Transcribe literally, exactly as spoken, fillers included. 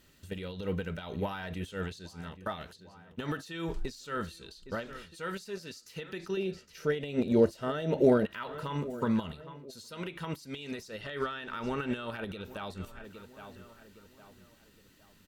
video a little bit about why I do services and not products. Number two is services, right? Services is typically trading your time or an outcome for money. So somebody comes to me and they say, hey, Ryan, I want to know how to get a thousand.